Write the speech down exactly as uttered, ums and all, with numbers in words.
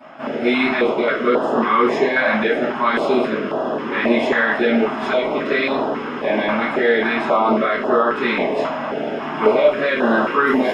He has got books from OSHA and different places, and, and he shares them with the safety team, and then we carry this on back to our teams. We have had an improvement